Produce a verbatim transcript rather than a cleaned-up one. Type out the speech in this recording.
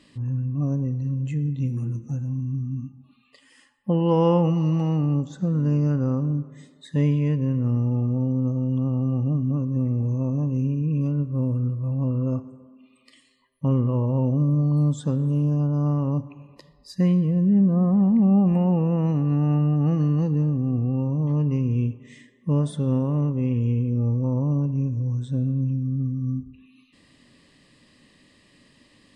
الجود والكرم اللهم صل على سيدنا ومولانا محمد وآله الفضل اللهم صل على سيدنا محمد وآله وصحبه وآله وسلم.